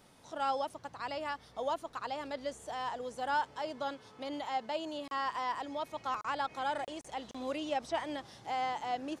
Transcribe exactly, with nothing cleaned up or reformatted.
أخرى وافقت عليها أو وافق عليها مجلس الوزراء، أيضا من بينها الموافقة على قرار رئيس الجمهورية بشأن